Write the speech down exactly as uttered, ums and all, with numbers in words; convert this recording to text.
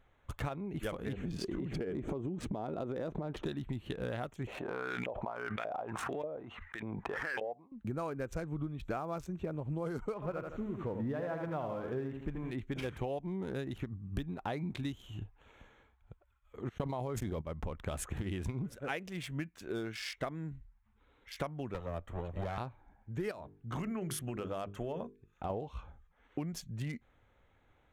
kann. Ich, ja, ich, ich, ich versuche es mal. Also erstmal stelle ich mich äh, herzlich äh, nochmal bei allen vor. Ich bin der Torben. Genau, in der Zeit, wo du nicht da warst, sind ja noch neue Hörer dazugekommen. Ja, ja, genau. Ich bin, ich bin der Torben. Ich bin eigentlich schon mal häufiger beim Podcast gewesen. Eigentlich mit äh, Stamm, Stammmoderator. Ja. Der Gründungsmoderator. Auch. Und die